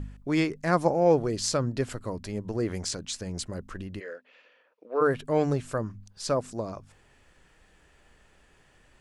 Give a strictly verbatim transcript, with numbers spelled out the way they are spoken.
We have always some difficulty in believing such things, my pretty dear, were it only from self-love.